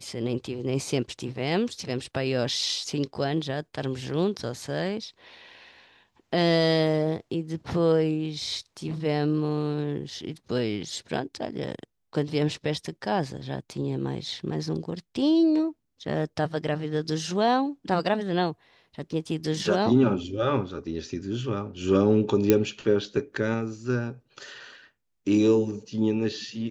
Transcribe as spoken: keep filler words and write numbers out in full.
Isso nem, tive, nem sempre tivemos. Tivemos para aí aos cinco anos já de estarmos juntos, ou seis. Ah, e depois tivemos. E depois, pronto, olha, quando viemos para esta casa já tinha mais, mais um gordinho. Já estava grávida do João. Estava grávida, não. Já tinha tido o Já João. tinha o João, já tinhas tido o João. João, quando viemos para esta casa, ele tinha nascido,